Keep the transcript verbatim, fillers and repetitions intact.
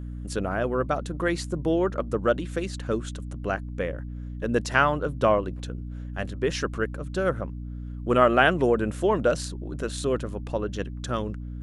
Zanaya were about to grace the board of the ruddy-faced host of the Black Bear in the town of Darlington and bishopric of Durham, when our landlord informed us, with a sort of apologetic tone,